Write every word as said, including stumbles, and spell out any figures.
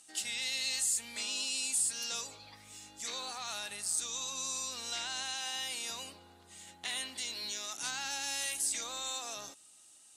Kiss me slow, your heart is all I own, and in your eyes, your